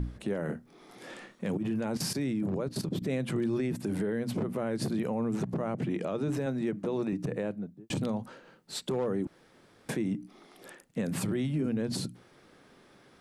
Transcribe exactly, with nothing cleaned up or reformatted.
backyard. And we do not see what substantial relief the variance provides to the owner of the property other than the ability to add an additional story feet and three units